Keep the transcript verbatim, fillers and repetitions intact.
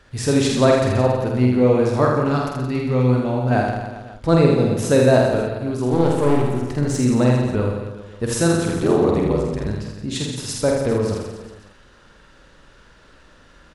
He said he should like to help the Negro. His heart went out to the Negro and all that. Plenty of them say that, but he was a little afraid of the Tennessee Land Bill. If Senator Dilworthy wasn't in it, he should suspect there was a